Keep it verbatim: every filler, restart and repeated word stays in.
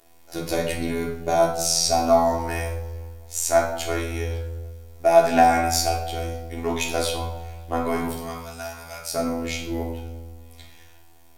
تو تکبیر بعد سلامه صد جاییه بعد لعنه صد جایی. این رکته‌سو من گاهی گفتم اول لعنه بعد سلامش بود.